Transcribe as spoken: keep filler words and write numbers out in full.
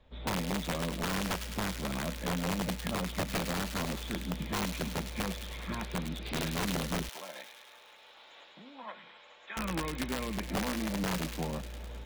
Science are around the background, and only because we get off on a certain tangent that just happens in an unrehearsed way. Down the road you go that you weren't even ready for.